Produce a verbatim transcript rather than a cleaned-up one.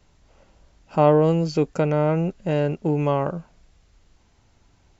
Haron Zulkarnain and Umar